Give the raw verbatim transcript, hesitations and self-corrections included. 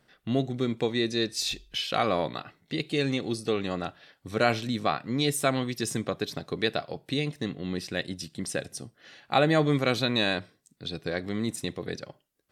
mógłbym powiedzieć szalona, piekielnie uzdolniona, wrażliwa, niesamowicie sympatyczna kobieta o pięknym umyśle i dzikim sercu. Ale miałbym wrażenie, że to jakbym nic nie powiedział.